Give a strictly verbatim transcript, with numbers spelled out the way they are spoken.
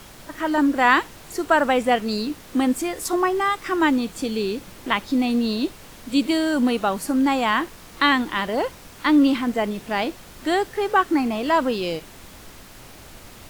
खालामग्रा सुपारभाइजारनि मोनसे समायना खामानि थिलि लाखिनायनि दिदोमै बावसोमनाया आं आरो आंनि हान्जानिफ्राय गोख्रै बाख्नायनाय लाबोयो।